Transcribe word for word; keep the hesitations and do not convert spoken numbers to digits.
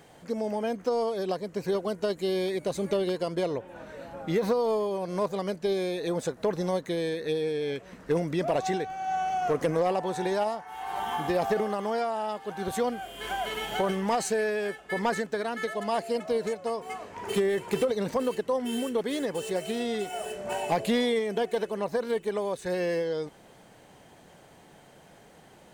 En el último momento la gente se dio cuenta de que este asunto había que cambiarlo. Y eso no solamente es un sector, sino que eh, es un bien para Chile, porque nos da la posibilidad de hacer una nueva constitución con más, eh, con más integrantes, con más gente, ¿cierto? Que, que todo, en el fondo que todo el mundo opine, pues si aquí, aquí hay que reconocer de que los... Eh,